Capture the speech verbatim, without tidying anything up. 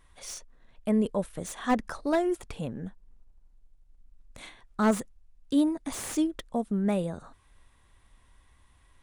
in the office had clothed him as in a suit of mail.